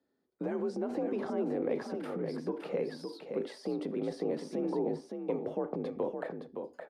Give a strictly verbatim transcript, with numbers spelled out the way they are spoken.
There was nothing behind him except for his bookcase, which seemed to be missing a single important book.